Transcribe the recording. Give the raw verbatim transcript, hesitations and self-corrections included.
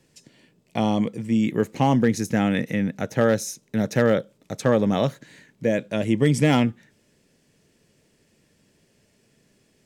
um, the Rav Palm brings this down in, in Ataras in Atara Atara Lamelech that uh, he brings down